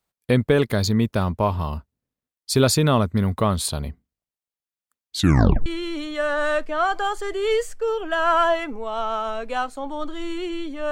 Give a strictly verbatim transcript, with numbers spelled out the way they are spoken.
En pelkäisi mitään pahaa, sillä sinä olet minun kanssani. Qu'entend ce discours-là et moi, garçon Bondrille.